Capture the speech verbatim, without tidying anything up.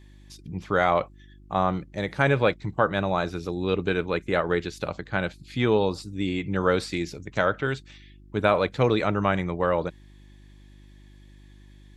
throughout. Um, and it kind of like compartmentalizes a little bit of like the outrageous stuff. It kind of fuels the neuroses of the characters without like totally undermining the world.